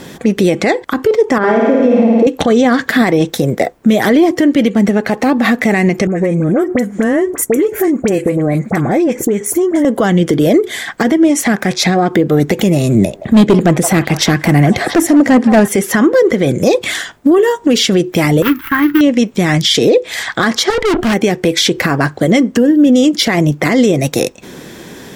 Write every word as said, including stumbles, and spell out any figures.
විදියට අපිට දායක විය හැකි කොයි ආකාරයකින්ද මේ අලියතුන් පිළිබඳව කතා බහ කරන්නටම වෙනුණු The Birds Elephant Day වෙනුවෙන් තමයි S B S සිංහල ගුවන්විදුලියෙන් අද මේ සාකච්ඡාව අපේ ඔබ වෙත ගෙන එන්නේ. මේ පිළිබඳව සාකච්ඡා කරන්නට අප සමග අද දවසේ සම්බන්ධ වෙන්නේ මුලක් විශ්වවිද්‍යාලයේ කාර්ය විද්‍යාංශයේ ආචාර්ය උපාධි අපේක්ෂිකාවක් වන දුල්මිනී ජයනිතා ලියනගේ.